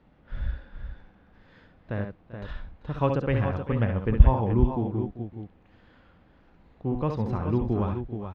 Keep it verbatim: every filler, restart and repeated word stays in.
แต่ถ้าเขาจะไปหาคนใหม่มาเป็นพ่อของลูกกูกูกูก็สงสารลูกกูอ่ะ